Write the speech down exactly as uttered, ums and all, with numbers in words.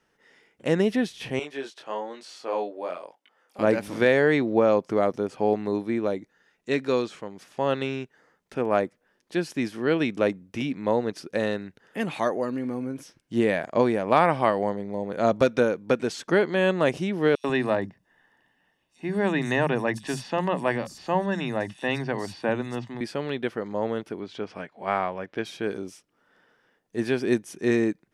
And it just changes tone so well. Oh, like, definitely. Very well throughout this whole movie. Like, it goes from funny to, like, just these really, like, deep moments. And and heartwarming moments. Yeah. Oh, yeah. A lot of heartwarming moments. Uh, but the but the script, man, like, he really, like, he really nailed it. Like, just some of, like, uh, so many, like, things that were said in this movie. So many different moments. It was just like, wow. Like, this shit is, it just, it's, it.